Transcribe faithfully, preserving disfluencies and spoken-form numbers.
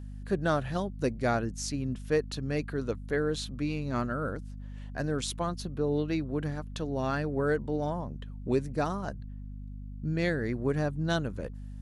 could not help that God had seen fit to make her the fairest being on earth, and the responsibility would have to lie where it belonged, with God. Mary would have none of it.